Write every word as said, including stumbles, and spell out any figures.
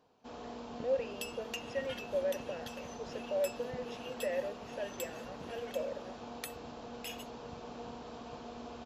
Morì in condizioni di povertà e fu sepolto nel cimitero di Salviano, a Livorno.